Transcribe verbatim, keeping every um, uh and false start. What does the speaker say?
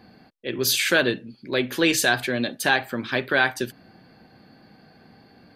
It was shredded, like place after an attack from hyperactive